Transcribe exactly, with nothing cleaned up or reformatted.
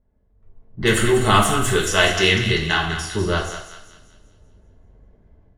Der Flughafen führt seitdem den Namenszusatz.